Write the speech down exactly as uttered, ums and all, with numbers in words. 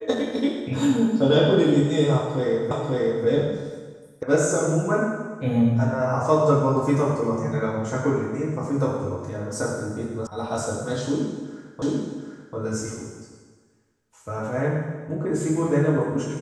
فناكل الاثنين حرفيا حرفيا، فاهم؟ بس عموما امم. انا هفضل برضه في تفضيلات، يعني لو مش هاكل الاثنين ففي تفضيلات، يعني مثلا في البيت مثلا على حسب مشوي ولا سي فود. فاهم؟ ممكن السي فود لان ما باكلوش